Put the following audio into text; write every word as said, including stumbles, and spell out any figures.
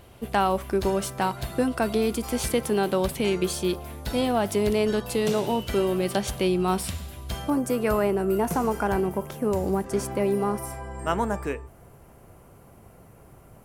センターを複合した文化芸術施設などを整備し、れいわじゅうねんど中のオープンを目指しています。本事業への皆様からのご寄付をお待ちしています。まもなく